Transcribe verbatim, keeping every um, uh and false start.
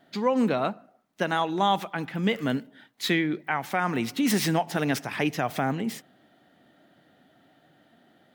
stronger than our love and commitment to our families. Jesus is not telling us to hate our families.